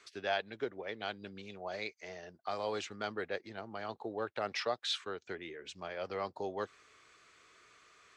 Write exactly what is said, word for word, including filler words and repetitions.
to that in a good way, not in a mean way. And I'll always remember that, you know, my uncle worked on trucks for thirty years. My other uncle worked